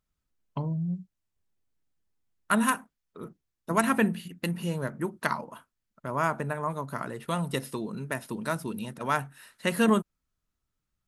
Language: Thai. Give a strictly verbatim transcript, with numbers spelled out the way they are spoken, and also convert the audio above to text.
อ๋ออันถ้าแต่ว่าถ้าเป็นเพเป็นเพลงแบบยุคเก่าอะแบบว่าเป็นนักร้องเก่าๆเลยช่วงเจ็ดศูนย์แปดศูนย์เก้าศูนย์เนี้ยแต่ว่าใช้เครื่องดน